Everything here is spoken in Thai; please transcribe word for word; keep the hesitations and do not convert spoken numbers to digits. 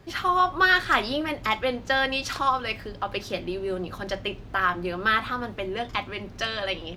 ชอบมากค่ะยิ่งเป็นแอดเวนเจอร์นี่ชอบเลยคือเอาไปเขียนรีวิวนี่คนจะติดตามเยอะมากถ้ามันเป็นเรื่องแอดเวนเจอร์อะไรอย่างงี้